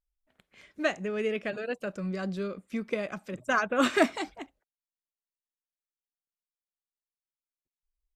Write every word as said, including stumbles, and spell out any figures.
Beh, devo dire che allora è stato un viaggio più che apprezzato.